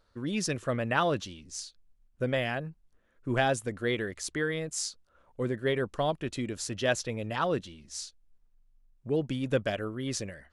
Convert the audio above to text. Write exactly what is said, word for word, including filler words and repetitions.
reason from analogies, the man who has the greater experience or the greater promptitude of suggesting analogies will be the better reasoner.